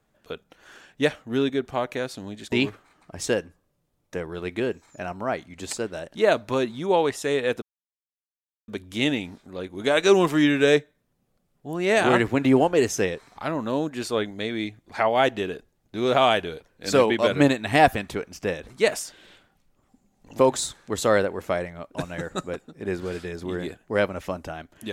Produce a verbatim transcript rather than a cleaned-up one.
But yeah, really good podcast, and we just See, I said they're really good, and I'm right. You just said that. Yeah, but you always say it at the beginning, like, we got a good one for you today. Well, yeah. Where, when do you want me to say it? I don't know, just like maybe how I did it. Do it how I do it. And so be a minute and a half into it instead. Yes. Folks, we're sorry that we're fighting on air, but it is what it is. We're yeah. we're having a fun time. Yeah.